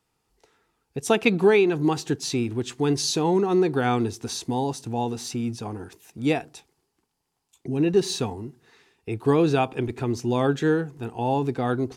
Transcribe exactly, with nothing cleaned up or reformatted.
It's like a grain of mustard seed, which when sown on the ground is the smallest of all the seeds on earth. Yet, when it is sown, it grows up and becomes larger than all the garden